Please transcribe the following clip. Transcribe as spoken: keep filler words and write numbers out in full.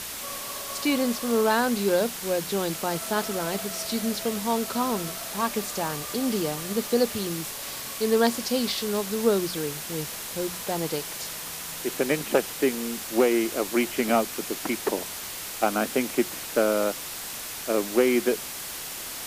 Students from around Europe were joined by satellite with students from Hong Kong, Pakistan, India and the Philippines in the recitation of the Rosary with Pope Benedict. It's an interesting way of reaching out to the people, and I think it's uh, a way that